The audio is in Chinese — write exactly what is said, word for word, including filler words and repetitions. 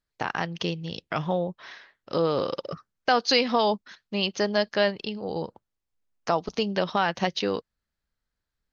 答案给你，然后呃，到最后你真的跟鹦鹉搞不定的话，它就